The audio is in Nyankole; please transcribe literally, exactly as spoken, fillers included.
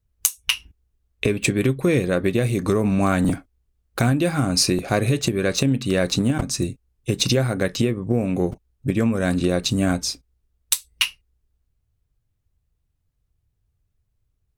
Ebicu birikwera biri ahaiguru omu mwanya, kandi ahansi hariho ekibira ky'emiti ya kinyaatsi ekiri ahagati y'ebibungo biri omu rangi ya kinyaatsi.